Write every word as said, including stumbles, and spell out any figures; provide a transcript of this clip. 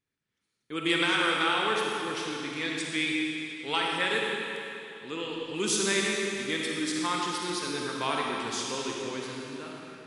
It would be a matter of hours before she would begin to be lightheaded, a little hallucinating, begin to lose consciousness, and then her body would just slowly poison and die.